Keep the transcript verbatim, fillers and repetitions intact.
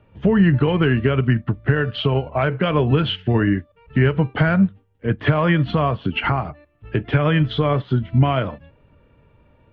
Before you go there, you got to be prepared. So I've got a list for you. Do you have a pen? Italian sausage, hot. Italian sausage, mild.